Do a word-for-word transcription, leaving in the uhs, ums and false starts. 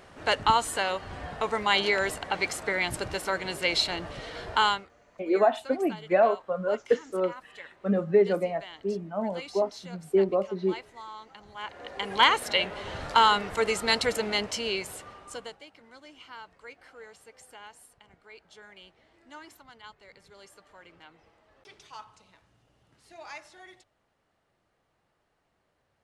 but also over my years of experience with this organization. Um, Eu acho tão legal quando as pessoas, quando eu vejo alguém assim, não, eu gosto de ver, eu gosto de... and lasting um, for these mentors and mentees so that they can really have great career success and a great journey, knowing someone out there is really supporting them. To talk to him. So I started